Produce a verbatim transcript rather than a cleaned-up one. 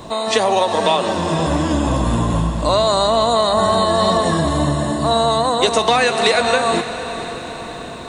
شهر رمضان يتضايق لأنه